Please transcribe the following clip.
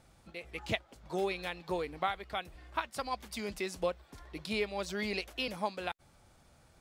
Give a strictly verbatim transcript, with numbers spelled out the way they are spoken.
They, they kept going and going. Barbican had some opportunities, but the game was really in Humble.